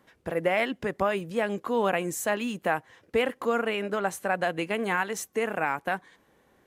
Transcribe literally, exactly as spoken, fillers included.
Predelpe, poi via ancora in salita percorrendo la strada Degagnale sterrata